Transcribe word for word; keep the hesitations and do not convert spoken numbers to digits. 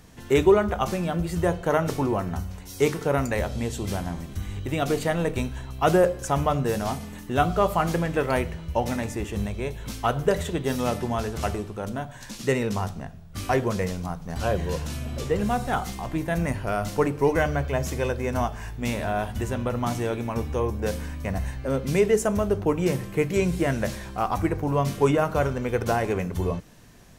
ඒගොල්ලන්ට අපෙන් යම් කිසි දෙයක් කරන්න පුළුවන් නම් ඒක කරන්නයි අපි මේ සූදානම් වෙන්නේ. ඉතින් අපේ channel එකෙන් අද සම්බන්ධ වෙනවා ලංකා ෆන්ඩමෙන්ටල් රයිට් ඕගනයිසේෂන් එකේ අධ්‍යක්ෂක ජනරාල්තුමා ලෙස කටයුතු කරන ඩැනියල් මහත්මයා. අයිබෝන් ඩැනියල් මහත්මයා. අයිබෝන්. ඩැනියල් මහත්මයා අපි හිතන්නේ පොඩි ප්‍රෝග්‍රෑම් එකක් ක්ලාස් කරලා තියෙනවා මේ දෙසැම්බර් මාසයේ වගේ මනුස්ස අවුරුද්ද ගැන. මේ දේ සම්බන්ධ පොඩි කෙටියෙන් කියන්න අපිට පුළුවන් කොයි ආකාරයෙන්ද මේකට දායක වෙන්න පුළුවන්?